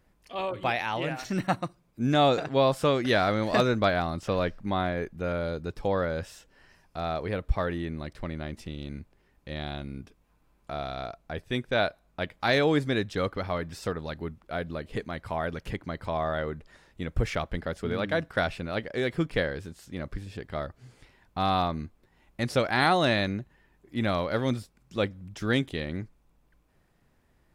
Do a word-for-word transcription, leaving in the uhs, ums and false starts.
Oh, by yeah, Alan? Yeah. no. no, well, so yeah, I mean, other than by Alan, so like my the the Taurus, uh, we had a party in like twenty nineteen, and uh, I think that like I always made a joke about how I just sort of like would I'd like hit my car, I'd like kick my car, I would you know push shopping carts with mm. it, like I'd crash in it, like like who cares? It's you know piece of shit car, um, and so Alan, you know, everyone's like drinking.